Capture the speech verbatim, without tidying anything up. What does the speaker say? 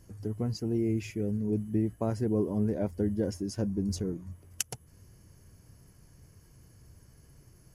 Reconciliation would be possible only after justice had been served.